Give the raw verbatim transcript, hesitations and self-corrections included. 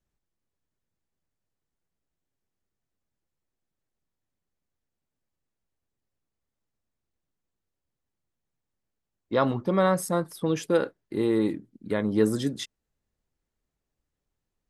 Ya muhtemelen sen sonuçta e, yani yazıcı